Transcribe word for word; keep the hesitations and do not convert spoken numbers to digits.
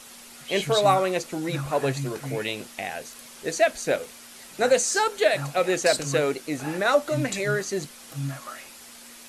and for allowing us to republish the recording as this episode. Now, the subject of this episode is Malcolm Harris's memory.